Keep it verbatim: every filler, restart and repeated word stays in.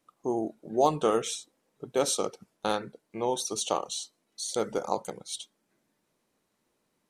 "Who wanders the desert and knows the stars," said the alchemist.